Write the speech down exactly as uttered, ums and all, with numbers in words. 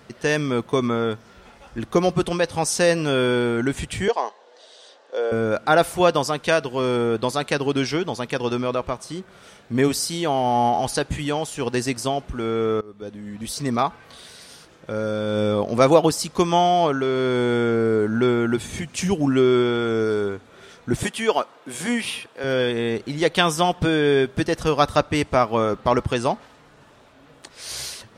Des thèmes comme euh, comment peut-on mettre en scène euh, le futur, euh, à la fois dans un cadre, euh, dans un cadre de jeu, dans un cadre de Murder Party, mais aussi en, en s'appuyant sur des exemples euh, bah, du, du cinéma. Euh, on va voir aussi comment le, le, le futur ou le, le futur vu euh, il y a quinze ans peut, peut être rattrapé par, euh, par le présent.